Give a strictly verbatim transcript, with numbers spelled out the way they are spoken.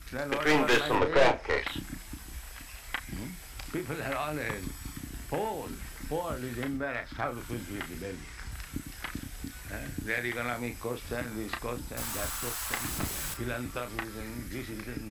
Screen this on the craft case. Hmm? People are all in. Paul. Paul is embarrassed how to fulfill the belly. Eh? Their economic cost and this cost and that cost and philanthropism, this is